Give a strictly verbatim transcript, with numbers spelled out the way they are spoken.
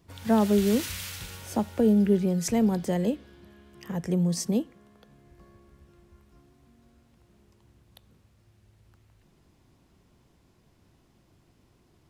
र अब यो सबै इन्ग्रेडियन्ट्सलाई मजाले हातले मुछ्ने।